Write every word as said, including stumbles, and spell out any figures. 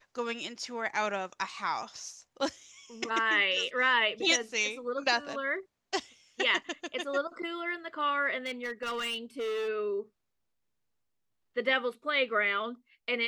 going into or out of a house. Right, right. Because it's a little nothing. cooler. Yeah, it's a little cooler in the car, and then you're going to the Devil's Playground, and